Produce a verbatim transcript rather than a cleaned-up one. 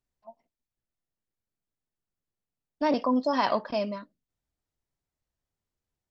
那你工作还 OK 吗？